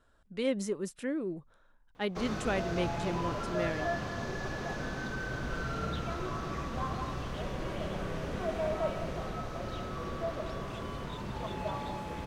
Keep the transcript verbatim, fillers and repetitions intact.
Bibbs, it was true. I did try to make Jim want to marry me.